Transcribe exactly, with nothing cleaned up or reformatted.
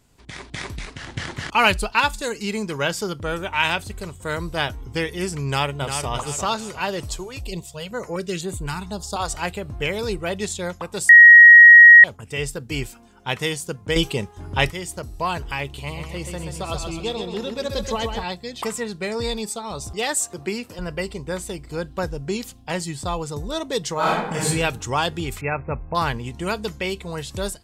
All right, so after eating the rest of the burger, I have to confirm that there is not enough not sauce. Enough the sauce, sauce is either too weak in flavor or there's just not enough sauce. I can barely register what the I taste the beef. I taste the bacon. I taste the bun. I can't taste any sauce. So you get a little bit of a dry package because there's barely any sauce. Yes, the beef and the bacon does taste good, but the beef, as you saw, was a little bit dry. And so you have dry beef. You have the bun. You do have the bacon, which does